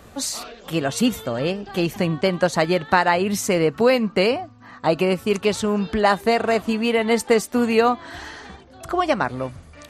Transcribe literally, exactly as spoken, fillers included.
que los hizo, ¿eh? que hizo intentos ayer para irse de puente. Hay que decir que es un placer recibir en este estudio, ¿cómo llamarlo?